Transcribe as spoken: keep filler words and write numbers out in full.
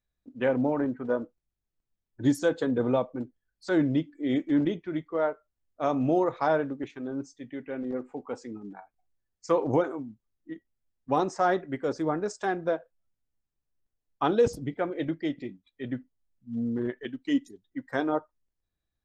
They are more into the research and development. So you need, you need to require a more higher education institute, and you're focusing on that. So one side, because you understand that unless you become educated, edu educated, you cannot